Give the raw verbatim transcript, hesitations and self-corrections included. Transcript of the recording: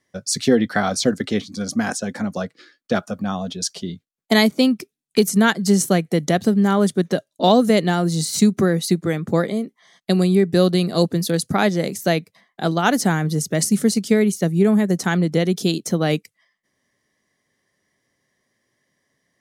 security crowd, certifications, as Matt said, kind of like depth of knowledge is key. And I think it's not just like the depth of knowledge, but the all of that knowledge is super, super important. And when you're building open source projects, like a lot of times, especially for security stuff, you don't have the time to dedicate to like